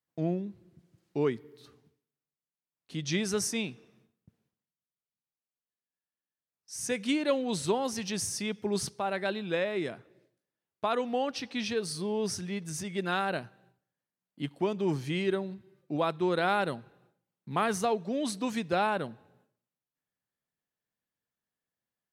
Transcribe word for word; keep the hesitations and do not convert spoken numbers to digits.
um, oito, que diz assim: seguiram os onze discípulos para Galiléia, para o monte que Jesus lhe designara, e quando o viram, o adoraram, mas alguns duvidaram.